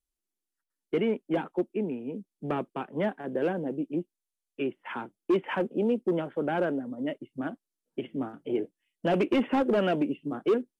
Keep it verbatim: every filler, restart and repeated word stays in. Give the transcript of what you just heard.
Jadi Yakub ini bapaknya adalah Nabi Ishak. Ishak ini punya saudara namanya Isma, Ismail. Nabi Ishak dan Nabi Ismail